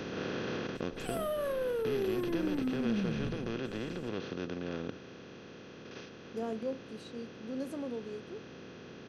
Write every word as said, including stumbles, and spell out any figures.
Bakacağım. İyi niye gidemedik ya, ben şaşırdım, böyle değildi burası dedim yani. Ya yok bir şey. Bu ne zaman oluyordu?